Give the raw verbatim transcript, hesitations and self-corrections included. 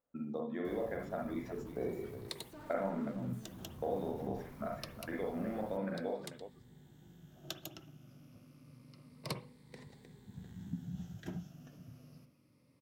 donde yo vivo, que en San Luis, este, cerraron todos los gimnasios, digo, un montón de negocios.